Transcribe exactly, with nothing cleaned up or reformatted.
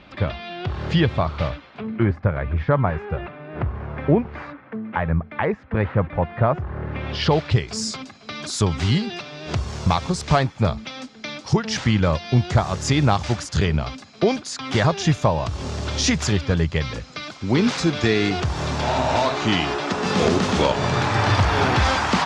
vierfacher österreichischer Meister und einem Eisbrecher-Podcast Showcase sowie Markus Peintner, Kultspieler und K A C-Nachwuchstrainer und Gerhard Schiffauer, Schiedsrichterlegende. Win Today Hockey Club.